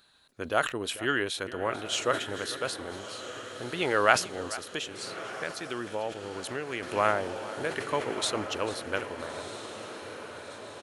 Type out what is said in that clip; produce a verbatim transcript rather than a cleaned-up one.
The doctor was furious at the wanton destruction of his specimens, and being irascible and suspicious, fancied the revolver was merely a blind and had to cope it with some jealous medical man.